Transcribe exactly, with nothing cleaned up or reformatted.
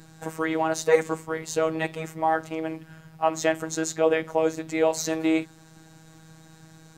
For free, you want to stay for free. So Nikki from our team in um, San Francisco, they closed the deal. Cindy.